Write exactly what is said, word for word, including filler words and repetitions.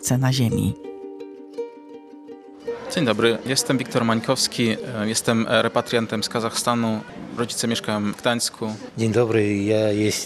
cena ziemi. Dzień dobry, jestem Wiktor Mańkowski, jestem repatriantem z Kazachstanu. Rodzice mieszkają w Gdańsku. Dzień dobry, ja jest